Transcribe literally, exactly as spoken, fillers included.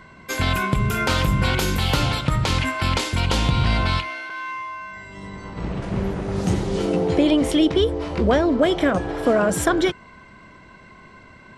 Feeling sleepy? Well, wake up for our subject.